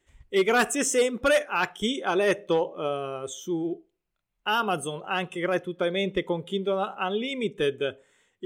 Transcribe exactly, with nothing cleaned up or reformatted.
E grazie sempre a chi ha letto uh, su Amazon anche gratuitamente con Kindle Unlimited